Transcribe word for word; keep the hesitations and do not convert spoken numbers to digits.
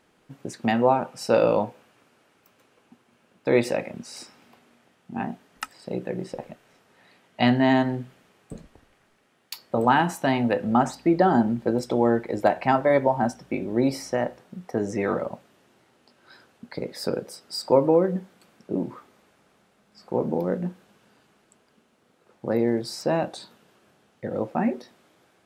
this command block. So thirty seconds, right? Say thirty seconds. And then the last thing that must be done for this to work is that count variable has to be reset to zero. Okay, so it's scoreboard, ooh, scoreboard, players set, arrow fight.